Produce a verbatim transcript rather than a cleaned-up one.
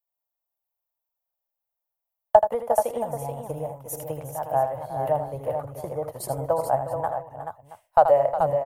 Att bryta sig in i en grekisk villa där hyran ligger på tio tusen dollar per natt hade, hade